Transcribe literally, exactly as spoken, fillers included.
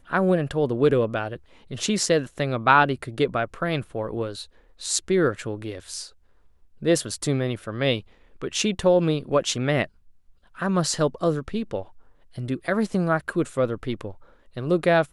I went and told the widow about it, and she said the thing a body could get by praying for it was spiritual gifts. This was too many for me, but she told me what she meant. I must help other people, and do everything I could for other people, and look out